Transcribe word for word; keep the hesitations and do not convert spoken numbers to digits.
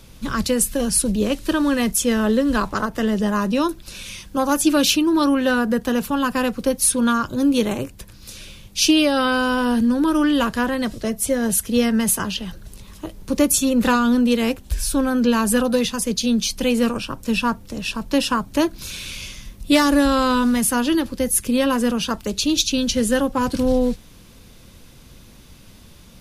acest subiect. Rămâneți lângă aparatele de radio. Notați-vă și numărul de telefon la care puteți suna în direct și uh, numărul la care ne puteți scrie mesaje. Puteți intra în direct sunând la zero doi șase cinci trei zero șapte șapte șapte șapte, iar uh, mesaje ne puteți scrie la zero șapte cinci cinci zero patru